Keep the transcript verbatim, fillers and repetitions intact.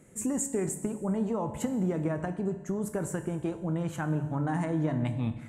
पिछले स्टेट्स थी उन्हें ये ऑप्शन दिया गया था कि वो चूज़ कर सकें कि उन्हें शामिल होना है या नहीं।